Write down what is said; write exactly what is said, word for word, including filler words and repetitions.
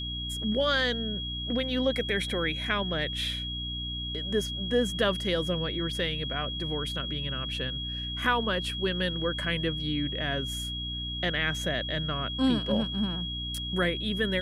one, when you look at their story, how much this this dovetails on what you were saying about divorce not being an option, how much women were kind of viewed as an asset and not people, mm-hmm, mm-hmm. right? Even their